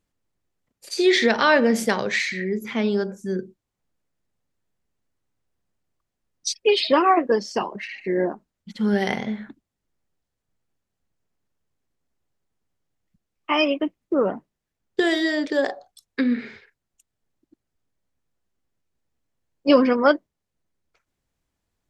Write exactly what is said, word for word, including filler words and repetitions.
七十二个小时，猜一个字。七十二个小时，对，猜一个字。对对对，嗯，有什么